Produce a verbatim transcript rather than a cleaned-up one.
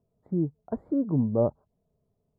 ꯁꯤ ꯑꯁꯤꯒꯨꯝꯕ